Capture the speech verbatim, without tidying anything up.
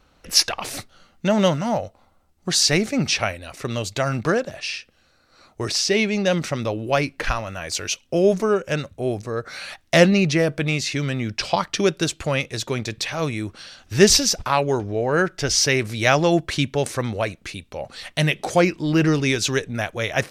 stuff. No, no, no. We're saving China from those darn British. We're saving them from the white colonizers over and over. Any Japanese human you talk to at this point is going to tell you, this is our war to save yellow people from white people. And it quite literally is written that way. I